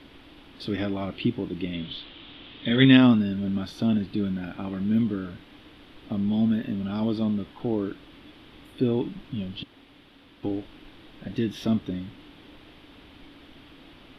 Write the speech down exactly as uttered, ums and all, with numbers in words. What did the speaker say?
so we had a lot of people at the games. Every now and then when my son is doing that, I'll remember a moment, and when I was on the court, filled, you know, I did something,